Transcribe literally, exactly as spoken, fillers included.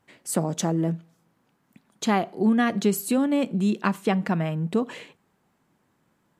social. C'è una gestione di affiancamento